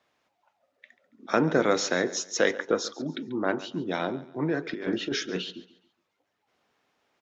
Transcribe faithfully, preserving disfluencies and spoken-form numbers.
Andererseits zeigt das Gut in manchen Jahren unerklärliche Schwächen.